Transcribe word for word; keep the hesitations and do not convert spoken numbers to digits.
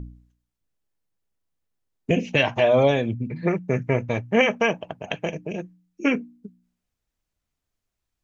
يا حيوان.